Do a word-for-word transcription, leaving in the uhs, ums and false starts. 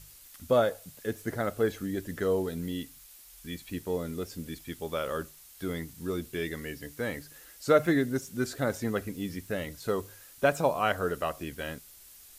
but it's the kind of place where you get to go and meet these people and listen to these people that are doing really big, amazing things. So I figured this this kind of seemed like an easy thing. So that's how I heard about the event.